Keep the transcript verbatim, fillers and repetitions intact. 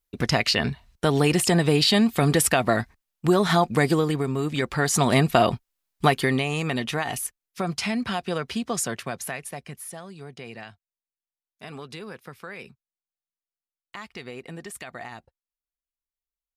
protection. The latest innovation from Discover. We'll help regularly remove your personal info, like your name and address, from ten popular people search websites that could sell your data. And we'll do it for free. Activate in the Discover app.